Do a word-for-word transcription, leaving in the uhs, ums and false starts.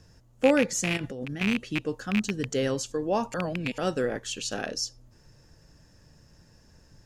For example, many people come to the Dales for walking or only other exercise.